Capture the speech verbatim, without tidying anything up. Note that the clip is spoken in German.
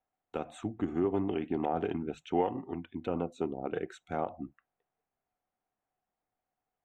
Dazu gehören regionale Investoren und internationale Experten.